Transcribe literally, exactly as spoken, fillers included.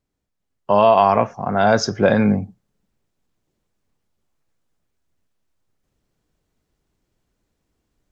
اه اعرفها، انا اسف لاني.